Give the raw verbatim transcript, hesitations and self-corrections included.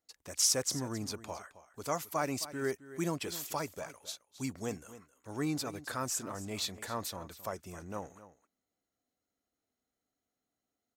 that sets Marines apart. With our fighting spirit, we don't just fight battles, we win them. Marines are the constant our nation counts on to fight the unknown.